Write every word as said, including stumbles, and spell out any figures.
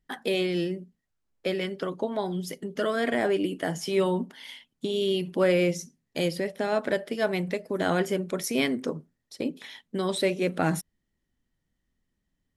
Él, él entró como a un centro de rehabilitación y pues eso estaba prácticamente curado al cien por ciento, ¿sí? No sé qué pasa.